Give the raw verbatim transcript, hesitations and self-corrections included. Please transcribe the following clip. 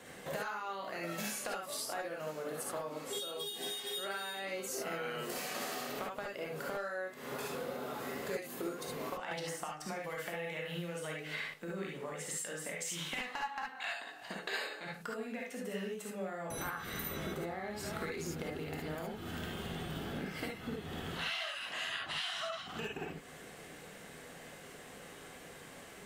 dal and stuffs, I don't know what it's called, so rice and papat and curd, good food. Well, I just talked to my boyfriend again and he was like, ooh, your voice is so sexy. Going back to Delhi tomorrow. Ah, there's crazy Delhi, I know.